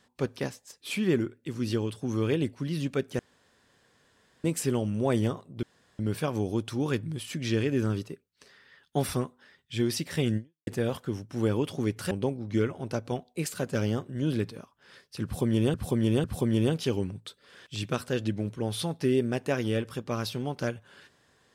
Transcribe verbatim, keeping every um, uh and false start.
podcast. Suivez-le et vous y retrouverez les coulisses du podcast. Un excellent moyen de me faire vos retours et de me suggérer des invités. Enfin, j'ai aussi créé une newsletter que vous pouvez retrouver très dans Google en tapant Extraterrien Newsletter. C'est le premier lien, le premier lien, le premier lien qui remonte. J'y partage des bons plans santé, matériel, préparation mentale,